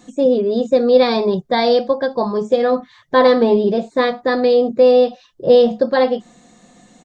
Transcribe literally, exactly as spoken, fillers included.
y dicen, mira, en esta época, ¿cómo hicieron para medir exactamente esto, para que